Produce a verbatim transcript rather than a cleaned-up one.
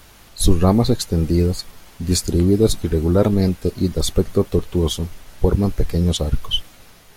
Sus ramas extendidas, distribuidas irregularmente y de aspecto tortuoso, forman pequeños arcos.